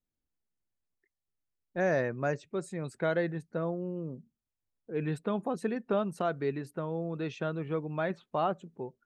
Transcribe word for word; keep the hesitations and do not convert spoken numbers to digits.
É, mas tipo assim, os caras eles estão eles estão facilitando, sabe? Eles estão deixando o jogo mais fácil, pô.